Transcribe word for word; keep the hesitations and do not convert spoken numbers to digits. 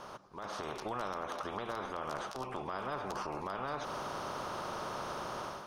Va ser una de les primeres dones otomanes musulmanes.